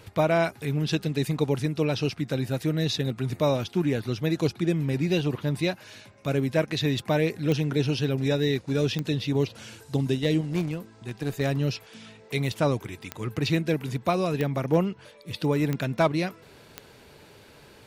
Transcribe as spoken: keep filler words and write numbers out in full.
para en un setenta y cinco por ciento las hospitalizaciones en el Principado de Asturias. Los médicos piden medidas de urgencia para evitar que se dispare los ingresos en la unidad de cuidados intensivos, donde ya hay un niño de trece años en estado crítico. El presidente del Principado, Adrián Barbón, estuvo ayer en Cantabria